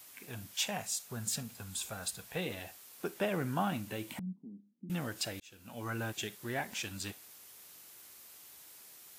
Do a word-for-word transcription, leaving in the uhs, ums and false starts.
and chest when symptoms first appear, but bear in mind they can cause skin irritation or allergic reactions if